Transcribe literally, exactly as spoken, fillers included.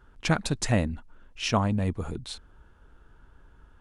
Chapter ten. Shy Neighborhoods.